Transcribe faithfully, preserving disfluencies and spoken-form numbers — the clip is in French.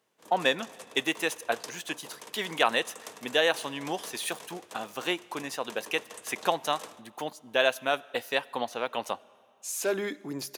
en mème et déteste à juste titre Kevin Garnett, mais derrière son humour, c'est surtout un vrai connaisseur de basket. C'est Quentin du compte Dallas Mav F R. Comment ça va, Quentin ? Salut Winston.